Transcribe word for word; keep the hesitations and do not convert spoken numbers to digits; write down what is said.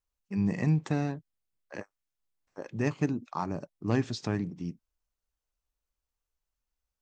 إن أنت آآ داخل على lifestyle جديد.